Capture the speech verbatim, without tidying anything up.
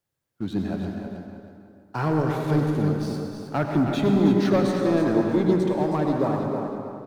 who's in heaven. Our faithfulness, our continued trust in and obedience to Almighty God